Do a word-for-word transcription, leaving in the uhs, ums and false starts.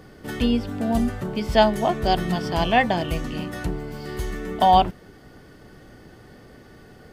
teaspoon पिसा हुआ गरम मसाला डालेंगे और